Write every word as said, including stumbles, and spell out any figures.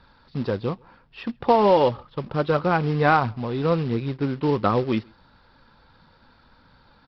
진짜죠. 슈퍼 전파자가 아니냐 뭐 이런 얘기들도 나오고 있습니다.